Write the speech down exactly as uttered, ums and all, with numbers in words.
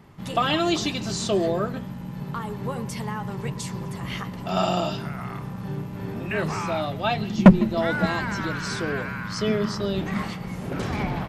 Get Finally, she gets a sword. I won't allow the ritual to happen. Ugh. Never. Uh, why did you need all that to get a sword? Seriously?